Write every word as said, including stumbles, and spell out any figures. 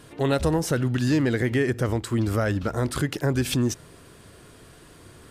On a tendance à l'oublier, mais le reggae est avant tout une vibe, un truc indéfini.